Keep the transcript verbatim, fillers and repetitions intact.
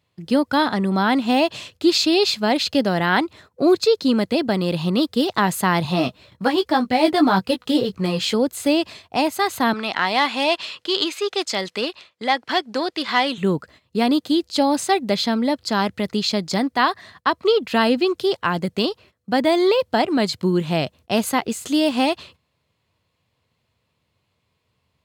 विशेषज्ञों का अनुमान है कि शेष वर्ष के दौरान ऊंची कीमतें बने रहने के आसार हैं। वहीं कंपेयर द मार्केट के एक नए शोध से ऐसा सामने आया है कि इसी के चलते लगभग दो तिहाई लोग यानी कि चौसठ दशमलव चार प्रतिशत जनता अपनी ड्राइविंग की आदतें बदलने पर मजबूर है। ऐसा इसलिए है